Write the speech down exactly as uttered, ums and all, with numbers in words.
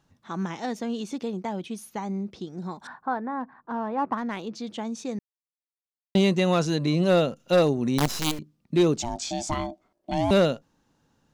好，买二送一，一次给你带回去三瓶哈。好，那呃要打哪一支专线？专线电话是零二二五零七六九七三零二